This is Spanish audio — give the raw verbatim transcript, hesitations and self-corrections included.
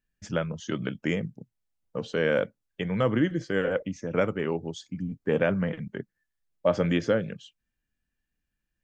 es la noción del tiempo. O sea, en un abrir y cerrar, y cerrar de ojos, literalmente, pasan diez años.